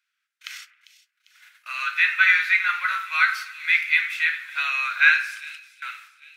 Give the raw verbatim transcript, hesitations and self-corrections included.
Uh, then by using number of parts, make M shape uh, as done.